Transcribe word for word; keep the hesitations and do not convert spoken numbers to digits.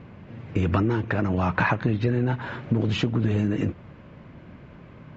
iyo bannaankana waa ka xaqiijinaynaa muqdisho gudaheeda